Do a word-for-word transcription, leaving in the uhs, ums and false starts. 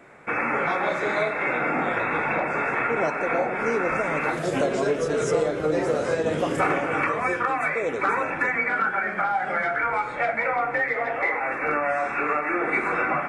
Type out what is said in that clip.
Guardate, lì vediamo che tutta la recensione a quello della sera in